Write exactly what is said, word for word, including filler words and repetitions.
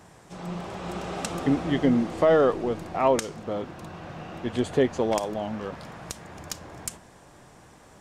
You can, you can fire it without it, but it just takes a lot longer.